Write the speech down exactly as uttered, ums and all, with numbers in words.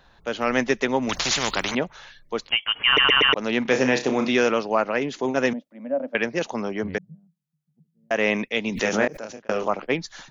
personalmente tengo muchísimo cariño, pues cuando yo empecé en este mundillo de los wargames fue una de mis primeras referencias cuando yo empecé en, en internet acerca de los wargames.